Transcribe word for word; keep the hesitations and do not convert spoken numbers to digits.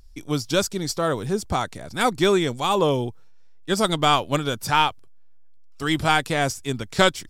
was just getting started with his podcast. Now Gillie and Wallo, you're talking about one of the top three podcasts in the country.